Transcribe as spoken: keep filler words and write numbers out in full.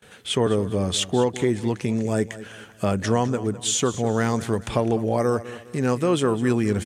sort of uh, squirrel cage looking like a drum that would circle around through a puddle of water. You know, those are really ineffective.